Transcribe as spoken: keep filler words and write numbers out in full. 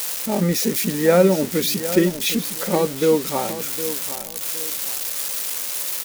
Parmi ses filiales, on peut citer Chipcard Beograd.